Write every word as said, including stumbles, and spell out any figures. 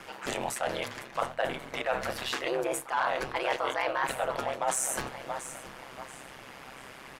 藤本さんにまったりリラックスしていいんですか、はい、ありがとうございます。いけたらと思います。